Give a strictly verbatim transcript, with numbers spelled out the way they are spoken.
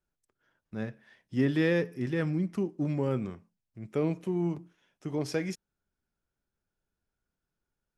né? E ele é, ele é muito humano. Então tu, tu consegue